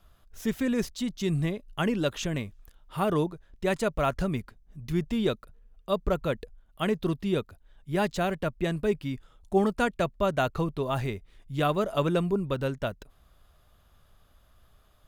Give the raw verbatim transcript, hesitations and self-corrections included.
सिफिलीसची चिन्हे आणि लक्षणे हा रोग त्याच्या प्राथमिक, द्वितीयक, अप्रकट आणि तृतीयक या चार टप्प्यांपैकी कोणता टप्पा दाखवतो आहे यावर अवलंबून बदलतात.